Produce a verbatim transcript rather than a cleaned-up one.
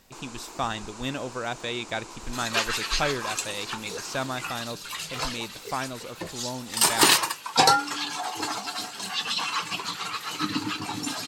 he was fine. The win over F A, you got to keep in mind, that was a tired F A. He made the semifinals, and he made the finals of Cologne in basketball.